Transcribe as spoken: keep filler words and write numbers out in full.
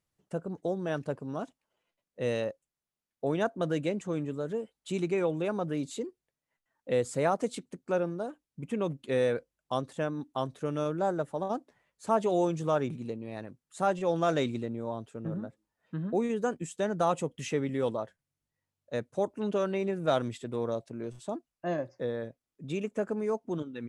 takım olmayan takımlar e, oynatmadığı genç oyuncuları G Lig'e yollayamadığı için e, seyahate çıktıklarında bütün o e, antren, antrenörlerle falan sadece o oyuncular ilgileniyor yani. Sadece onlarla ilgileniyor o antrenörler. Hı hı. O yüzden üstlerine daha çok düşebiliyorlar. E, Portland örneğini vermişti doğru hatırlıyorsam. Evet. E, G League takımı yok bunun demiş.